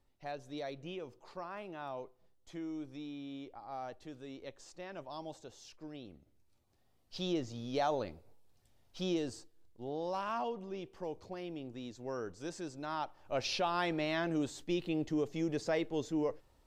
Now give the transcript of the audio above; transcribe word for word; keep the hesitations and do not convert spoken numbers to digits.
has the idea of crying out to the, uh, to the extent of almost a scream. He is yelling. He is loudly proclaiming these words. This is not a shy man who is speaking to a few disciples who are,